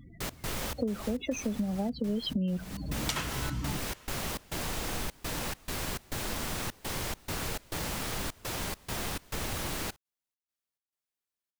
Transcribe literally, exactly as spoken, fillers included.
Ты хочешь узнавать весь мир.